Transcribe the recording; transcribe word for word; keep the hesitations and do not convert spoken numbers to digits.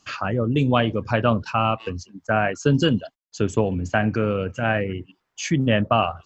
还有另外一个拍档，他本身在深圳的，所以说我们三个在去年吧